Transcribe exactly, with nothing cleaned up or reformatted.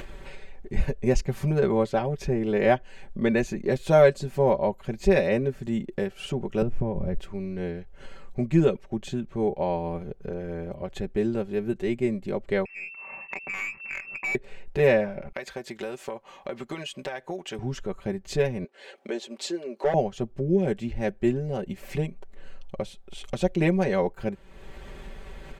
Jeg skal finde ud af, hvad vores aftale er. Men altså, jeg sørger altid for at kreditere Anne, fordi jeg er super glad for, at hun, øh, hun gider bruge tid på at, øh, at tage billeder. Jeg ved, det er ikke en af de opgaver. Det er jeg rigtig, rigtig glad for. Og i begyndelsen, der er jeg god til at huske at kreditere hende. Men som tiden går, så bruger jeg de her billeder i flæng. Og, og så glemmer jeg jo at kreditere.